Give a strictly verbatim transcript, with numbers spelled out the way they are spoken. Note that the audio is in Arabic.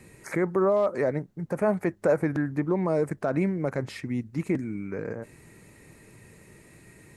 خبرة يعني، انت فاهم، في الت... في الدبلوم في التعليم ما كانش بيديك ال...